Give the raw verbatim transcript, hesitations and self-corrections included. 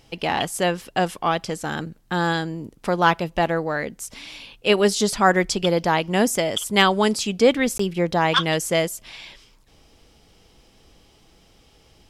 I guess, of, of autism, um, for lack of better words. It was just harder to get a diagnosis. Now, once you did receive your diagnosis,